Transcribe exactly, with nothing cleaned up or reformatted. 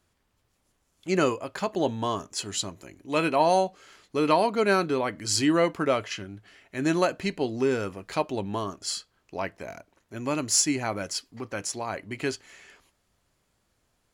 you know, a couple of months or something. Let it all, let it all go down to like zero production, and then let people live a couple of months like that, and let them see how that's, what that's like. Because